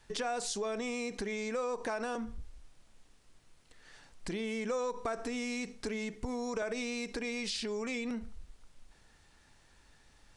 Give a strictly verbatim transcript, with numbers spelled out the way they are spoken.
Jaswani Trilokanam Trilokpati Tripurari Trishulin